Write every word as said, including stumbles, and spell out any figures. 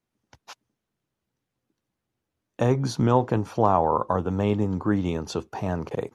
Eggs, milk, and flour are the main ingredients of pancake.